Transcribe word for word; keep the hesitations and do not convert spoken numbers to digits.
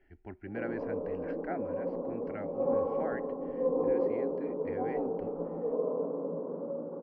por primera vez ante las cámaras contra Owen Hart en el siguiente evento.